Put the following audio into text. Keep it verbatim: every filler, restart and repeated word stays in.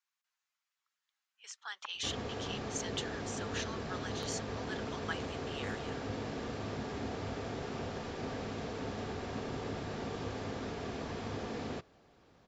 His plantation became the center of social, religious, and political life in the area.